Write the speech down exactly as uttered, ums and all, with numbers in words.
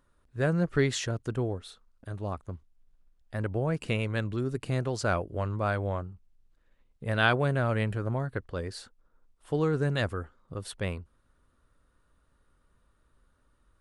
Then the priest shut the doors and locked them, and a boy came and blew the candles out one by one, and I went out into the marketplace, fuller than ever of Spain.